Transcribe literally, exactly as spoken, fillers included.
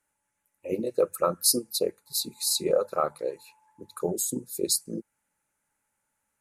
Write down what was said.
Eine der Pflanzen zeigte sich sehr ertragreich, mit großen, festen